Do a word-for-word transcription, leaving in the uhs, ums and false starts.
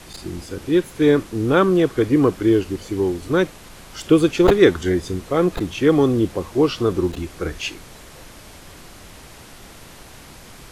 В силу соответствия нам необходимо прежде всего узнать, что за человек Джейсон Фанк и чем он не похож на других врачей.